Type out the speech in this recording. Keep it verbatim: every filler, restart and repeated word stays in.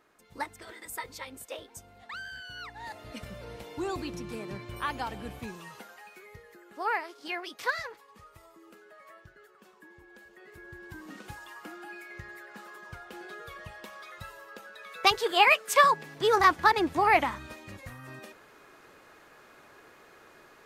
Let's go to the Sunshine State. We'll be together. I got a good feeling. Flora, here we come. Thank you, Garrett. So, we will have fun in Florida.